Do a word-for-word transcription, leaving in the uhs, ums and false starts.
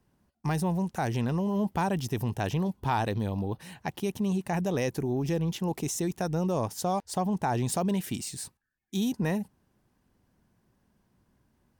mais uma vantagem, né? Não, não para de ter vantagem, não para, meu amor. Aqui é que nem Ricardo Eletro, o gerente enlouqueceu e tá dando, ó, só, só vantagem, só benefícios. E, né,